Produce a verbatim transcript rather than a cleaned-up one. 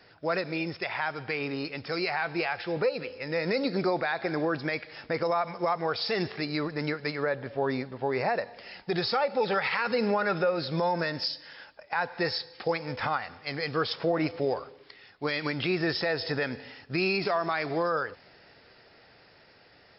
what it means to have a baby until you have the actual baby. And then, and then you can go back and the words make, make a lot, lot more sense that you, than you, that you read before you, before you had it. The disciples are having one of those moments at this point in time, in, in verse forty-four, when, when Jesus says to them, "These are my words."